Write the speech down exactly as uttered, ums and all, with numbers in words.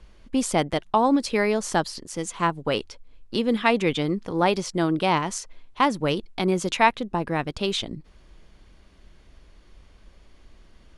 It be said that all material substances have weight. Even hydrogen, the lightest known gas, has weight and is attracted by gravitation.